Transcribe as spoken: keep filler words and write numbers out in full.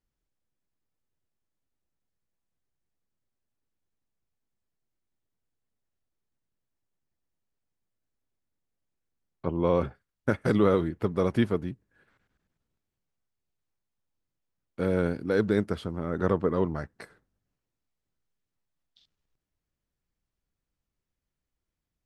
الله. حلو قوي. طب ده لطيفه دي. آه لا، ابدا انت عشان هجرب الاول معاك.